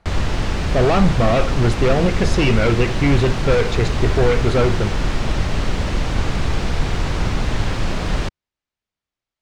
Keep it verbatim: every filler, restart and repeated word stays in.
The Landmark was the only casino that Hughes had purchased before it was opened.